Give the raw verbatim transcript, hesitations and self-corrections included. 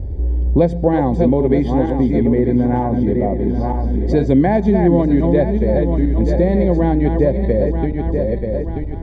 Les Brown's a motivational speaker. He made an analogy about this. He says, imagine you're on your deathbed and standing around your deathbed